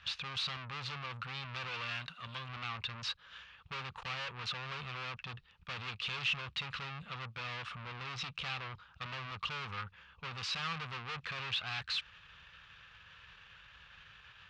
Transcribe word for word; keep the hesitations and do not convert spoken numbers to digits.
through some bosom of green meadowland among the mountains, where the quiet was only interrupted by the occasional tinkling of a bell from the lazy cattle among the clover, or the sound of a woodcutter's axe.